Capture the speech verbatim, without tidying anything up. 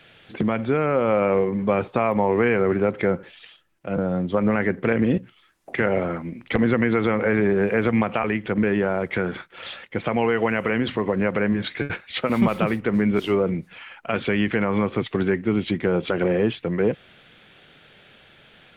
Imatge eh, va estar molt bé, la veritat que eh, ens van donar aquest premi, que, que a més a més és, és en metàl·lic també, ja, que, que està molt bé guanyar premis, però quan hi ha premis que són en metàl·lic també ens ajuden a seguir fent els nostres projectes, així que s'agraeix també.